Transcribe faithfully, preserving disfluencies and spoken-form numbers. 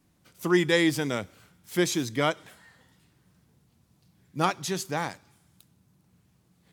three days in a fish's gut. Not just that.